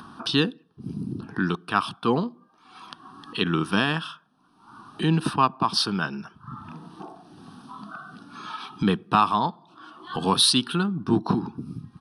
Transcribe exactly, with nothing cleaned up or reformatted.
papier, le carton et le verre une fois par semaine. Mes parents recyclent beaucoup.